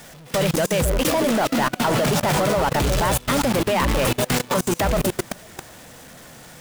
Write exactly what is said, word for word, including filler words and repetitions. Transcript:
Por Eslotes, están en Docta, autopista Córdoba-Capitás, antes del peaje. Consulta por